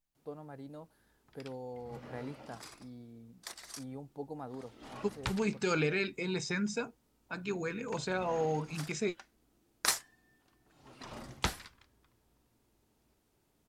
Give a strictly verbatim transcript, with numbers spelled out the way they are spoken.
tono marino, pero realista y, y un poco maduro. ¿Tú, Entonces, tú pudiste por- oler el, el esencia? ¿A qué huele? O sea, o ¿en qué se